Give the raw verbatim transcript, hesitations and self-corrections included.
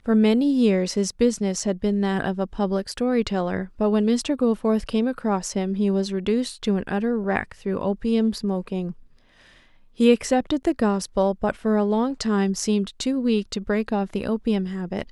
For many years his business had been that of a public storyteller, but when Mister Goforth came across him, he was reduced to an utter wreck through opium smoking. He accepted the gospel, but for a long time seemed too weak to break off the opium habit.